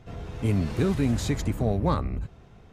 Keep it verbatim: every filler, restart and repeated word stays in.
In Building sixty-four one,